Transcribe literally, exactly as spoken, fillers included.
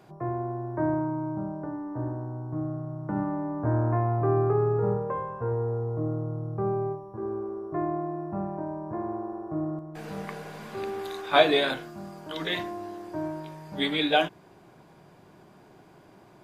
Hi there. Today we will learn